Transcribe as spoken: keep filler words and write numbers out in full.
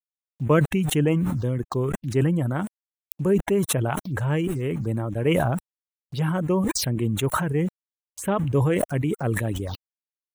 ᱵᱟᱹᱲᱛᱤ ᱡᱮᱞᱮᱧ ᱫᱟᱹᱲ ᱠᱚ ᱡᱮᱞᱮᱧ ᱟᱱᱟᱜ ᱵᱟᱹᱭᱛᱮ ᱪᱟᱞᱟᱜ ᱜᱷᱟᱹᱭ ᱮ ᱵᱮᱱᱟᱣ ᱫᱟᱲᱮᱭᱟᱜᱼᱟ, ᱡᱟᱦᱟᱸ ᱫᱚ ᱥᱟᱺᱜᱤᱧ ᱡᱚᱠᱷᱟ ᱨᱮ ᱥᱟᱵ ᱫᱚᱦᱚᱭ ᱟᱹᱰᱤ ᱟᱞᱜᱟ ᱜᱮᱭᱟ ᱾